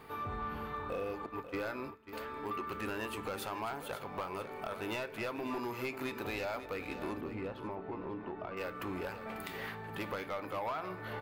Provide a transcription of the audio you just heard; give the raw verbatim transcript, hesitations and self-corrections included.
E, kemudian untuk betinanya juga sama, cakep banget. Artinya dia memenuhi kriteria baik itu untuk hias maupun untuk ayadu ya. Jadi baik kawan-kawan,